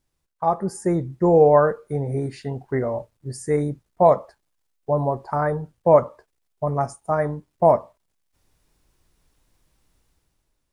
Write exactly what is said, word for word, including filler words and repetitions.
How to say door in Haitian Creole? You say pot. One more time, pot. One last time, pot.